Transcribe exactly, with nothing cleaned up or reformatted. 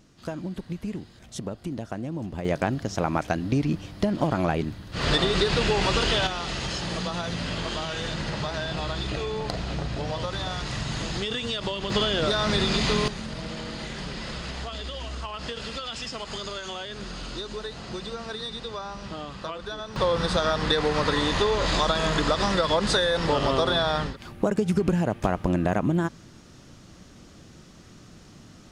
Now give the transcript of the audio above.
Bukan untuk ditiru, sebab tindakannya membahayakan keselamatan diri dan orang lain. Jadi dia tuh bawa motor kayak ngebahayain, ngebahayain, ngebahayain orang itu, bawa motornya. Miring ya bawa motornya ya? Iya, miring itu. Bang, itu khawatir juga nggak sih sama pengendara yang lain? Iya, gue, gue juga ngerinya gitu bang. Oh, takutnya kan kalau misalkan dia bawa motor itu, orang yang di belakang nggak konsen bawa oh. motornya. Warga juga berharap para pengendara menaati